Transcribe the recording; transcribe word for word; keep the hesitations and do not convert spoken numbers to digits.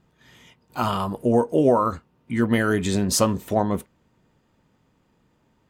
um, or or your marriage is in some form of